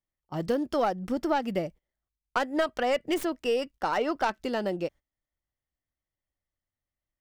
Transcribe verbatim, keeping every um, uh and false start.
ಅದಂತೂ ಅದ್ಭುತ್ವಾಗಿದೆ! ಅದ್ನ ಪ್ರಯತ್ನಿಸೋಕೆ ಕಾಯೋಕಾಗ್ತಿಲ್ಲ ನಂಗೆ.